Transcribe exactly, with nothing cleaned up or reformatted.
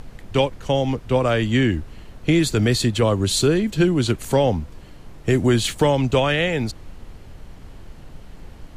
dot com dot a u. Here's the message I received. Who was it from? It was from Diane's.